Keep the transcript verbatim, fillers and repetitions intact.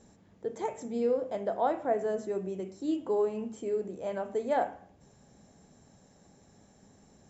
the tax bill and the oil prices will be the key going till the end of the year